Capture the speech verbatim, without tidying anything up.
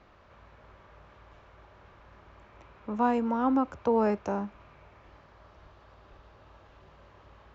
вай мама кто это